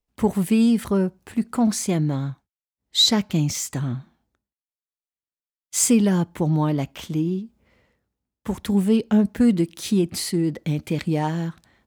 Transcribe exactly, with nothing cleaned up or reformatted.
pour vivre plus consciemment chaque instant. C'est là pour moi la clé pour trouver un peu de quiétude intérieure